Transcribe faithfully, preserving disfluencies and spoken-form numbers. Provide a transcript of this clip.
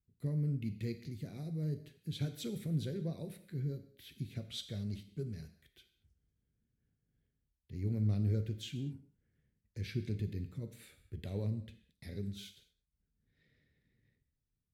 kommen, die tägliche Arbeit. Es hat so von selber aufgehört, ich hab's gar nicht bemerkt. Der junge Mann hörte zu, er schüttelte den Kopf, bedauernd, ernst.